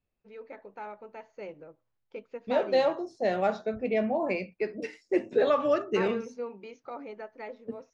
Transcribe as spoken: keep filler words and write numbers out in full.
viu o que estava acontecendo? O que que você Meu Deus faria? do céu, acho que eu queria morrer, porque, pelo amor de Aí os Deus. zumbis correndo atrás de você.